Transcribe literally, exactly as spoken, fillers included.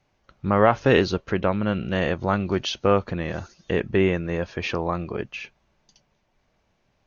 Marathi is a predominant native language spoken here, it being the official language.